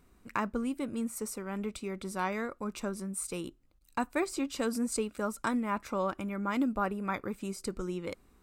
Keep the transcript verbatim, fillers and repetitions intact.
I believe it means to surrender to your desire or chosen state. At first, your chosen state feels unnatural and your mind and body might refuse to believe it.